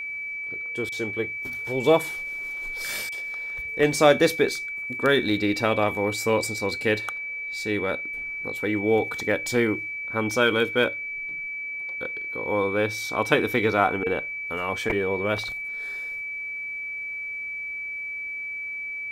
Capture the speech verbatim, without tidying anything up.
It just simply pulls off. Inside, this bit's greatly detailed, I've always thought since I was a kid. See where, that's where you walk to get to Han Solo's bit. Got all of this. I'll take the figures out in a minute and I'll show you all the rest.